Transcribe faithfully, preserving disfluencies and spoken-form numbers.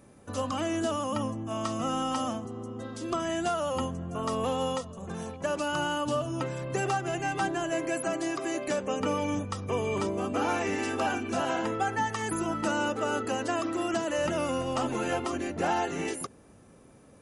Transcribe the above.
My love, my love, daba wo, daba bene manalenge sanifike pano, oh, mamae banga, manani suka baka na kula lelo, amuye muni dali.